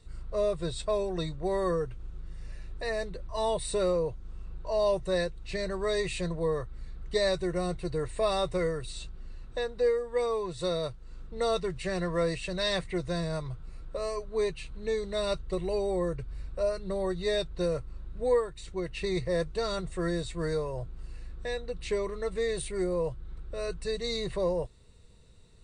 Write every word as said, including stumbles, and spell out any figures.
of his holy word. And also all that generation were gathered unto their fathers, and there arose uh, another generation after them, uh, which knew not the Lord, uh, nor yet the works which he had done for Israel. And the children of Israel uh, did evil